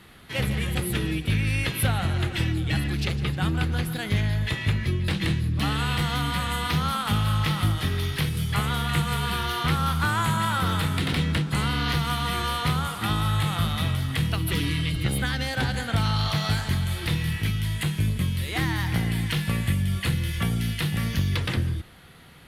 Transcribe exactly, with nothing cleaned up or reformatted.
Газетица суетится, я скучать не дам родной стране. Танцуй вместе с нами рок-н-ролл.